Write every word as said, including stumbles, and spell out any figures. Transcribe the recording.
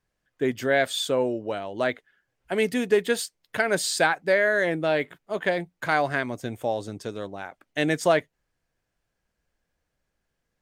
they draft so well. Like, I mean, dude, they just kind of sat there and like, okay, Kyle Hamilton falls into their lap. And it's like,